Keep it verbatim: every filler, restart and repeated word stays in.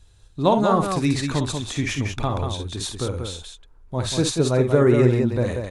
Long after these constitutional powers had dispersed, my sister lay very ill in bed,